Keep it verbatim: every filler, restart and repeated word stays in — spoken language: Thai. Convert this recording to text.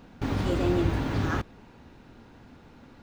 โอเคใจเย็นก่อนนะคะ